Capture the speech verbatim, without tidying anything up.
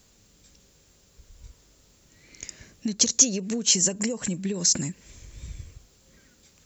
начерти ебучий заглохни блесны